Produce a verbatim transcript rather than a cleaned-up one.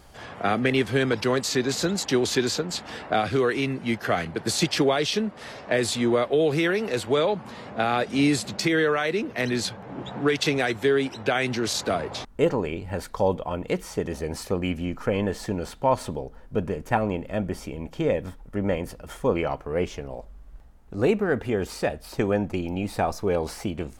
Uh, many of whom are joint citizens, dual citizens, uh, who are in Ukraine. But the situation, as you are all hearing as well, uh, is deteriorating and is reaching a very dangerous stage. Italy has called on its citizens to leave Ukraine as soon as possible, but the Italian embassy in Kiev remains fully operational. Labour appears set to win the New South Wales seat of